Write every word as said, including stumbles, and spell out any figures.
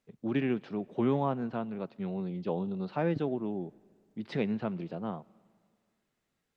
우리를 주로 고용하는 사람들 같은 경우는 이제 어느 정도 사회적으로 위치가 있는 사람들이잖아.